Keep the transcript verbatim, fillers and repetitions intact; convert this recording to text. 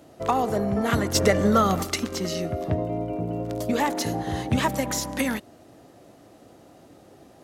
all the knowledge that love teaches you. You have to, you have to experience.